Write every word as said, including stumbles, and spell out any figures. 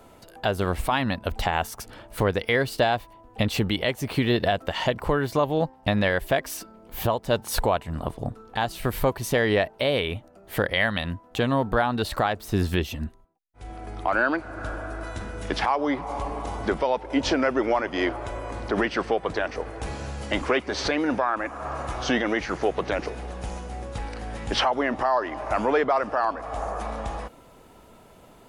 as a refinement of tasks for the air staff and should be executed at the headquarters level and their effects felt at the squadron level. As for Focus Area A, for Airmen, General Brown describes his vision. On Airmen, it's how we develop each and every one of you to reach your full potential and create the same environment so you can reach your full potential. It's how we empower you. I'm really about empowerment.